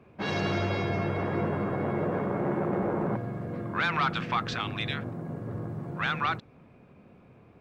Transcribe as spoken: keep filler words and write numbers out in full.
Ramrod to Foxhound, leader. Ramrod.